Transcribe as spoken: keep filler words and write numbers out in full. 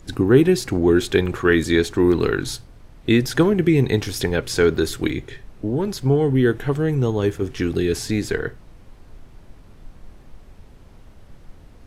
Greatest, worst, and craziest rulers. It's going to be an interesting episode this week. Once more, we are covering the life of Julius Caesar.